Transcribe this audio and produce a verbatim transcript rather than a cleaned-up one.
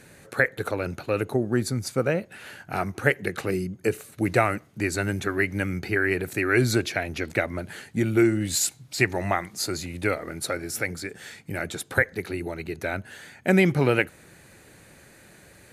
practical and political reasons for that. Um, practically, if we don't, there's an interregnum period. If there is a change of government, you lose several months as you do. And so there's things that, you know, just practically you want to get done. And then political.